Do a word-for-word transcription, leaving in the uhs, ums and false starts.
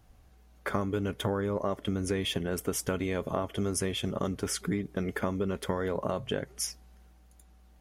Combinatorial optimization is the study of optimization on discrete and combinatorial objects.